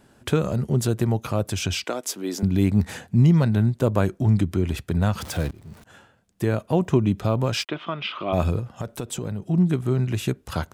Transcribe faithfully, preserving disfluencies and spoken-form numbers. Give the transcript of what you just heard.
an unser demokratisches Staatswesen legen, niemanden dabei ungebührlich benachteiligen. Der Autoliebhaber Stefan Schrahe hat dazu eine ungewöhnliche Praxis.